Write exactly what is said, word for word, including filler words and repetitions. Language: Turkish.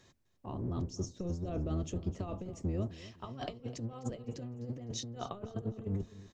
Anlamsız sözler bana çok hitap etmiyor. Ama elbette bazı elektronik müziklerin içinde arada böyle